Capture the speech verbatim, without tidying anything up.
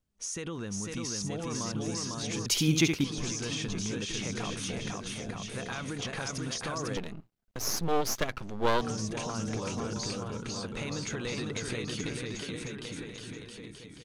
Settle them with Settle these them smaller minds strategically positioned in the checkout checkout. The average customer star rating. A small stack of well-designed client logos. The payment-related F A Q.